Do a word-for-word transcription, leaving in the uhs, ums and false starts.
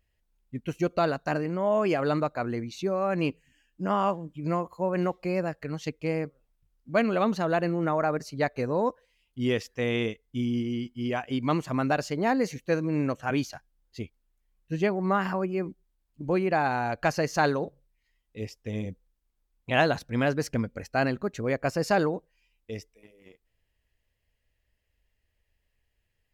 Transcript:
Y entonces yo toda la tarde, no, y hablando a Cablevisión, y no, no, joven, no queda, que no sé qué. Bueno, le vamos a hablar en una hora a ver si ya quedó, y este, y, y, y vamos a mandar señales y usted nos avisa. Sí. Entonces llego, ma, oye, voy a ir a casa de Salo, este, era las primeras veces que me prestaban el coche, voy a casa de Salo, este,